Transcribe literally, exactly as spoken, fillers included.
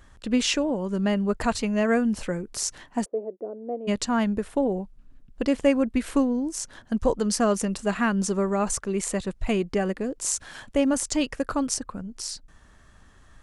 To be sure, the men were cutting their own throats, as they had done many a time before, but if they would be fools, and put themselves into the hands of a rascally set of paid delegates, they must take the consequence.